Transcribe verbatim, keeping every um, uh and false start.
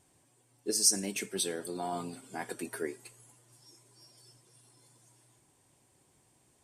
This is a nature preserve along Maccabee Creek.